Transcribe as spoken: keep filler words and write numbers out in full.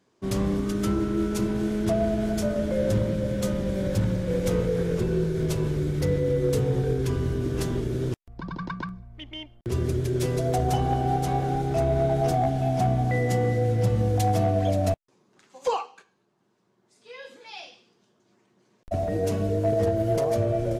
Fuck! Excuse me!